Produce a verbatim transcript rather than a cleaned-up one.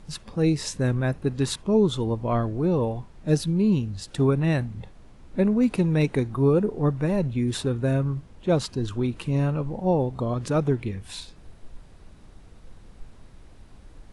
Let's place them at the disposal of our will as means to an end, and we can make a good or bad use of them just as we can of all God's other gifts.